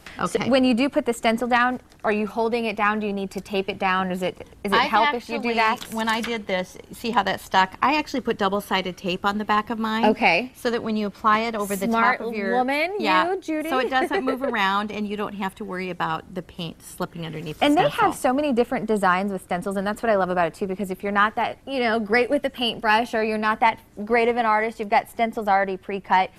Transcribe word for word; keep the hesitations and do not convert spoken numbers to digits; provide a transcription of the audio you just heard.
Okay. So when you do put the stencil down, are you holding it down? Do you need to tape it down? Is it, is it I've help actually, if you do that? When I did this, see how that stuck? I actually put double-sided tape on the back of mine. Okay. So that when you apply it over Smart the top of your... Smart woman, yeah, you, Judy. So it doesn't move around and you don't have to worry about the paint slipping underneath the And stencil. They have so many different designs with stencils, and that's what I love about it too, because if you're not that, you know, great with the paintbrush or you're not that great of an artist, you've got stencils already pre-cut.